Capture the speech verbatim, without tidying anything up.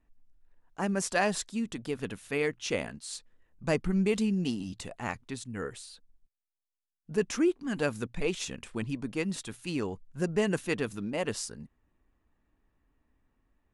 I must ask you to give it a fair chance by permitting me to act as nurse. The treatment of the patient when he begins to feel the benefit of the medicine